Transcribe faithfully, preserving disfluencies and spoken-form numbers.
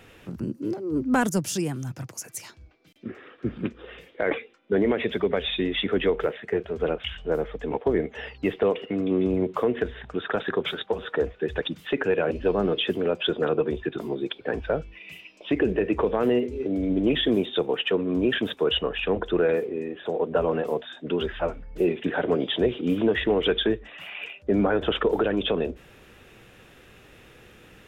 no, bardzo przyjemna propozycja. Tak, no nie ma się czego bać, jeśli chodzi o klasykę, to zaraz, zaraz o tym opowiem. Jest to mm, koncert cyklu z klasyką przez Polskę. To jest taki cykl realizowany od siedmiu lat przez Narodowy Instytut Muzyki i Tańca. Cykl dedykowany mniejszym miejscowościom, mniejszym społecznościom, które są oddalone od dużych sal filharmonicznych i no siłą rzeczy mają troszkę ograniczony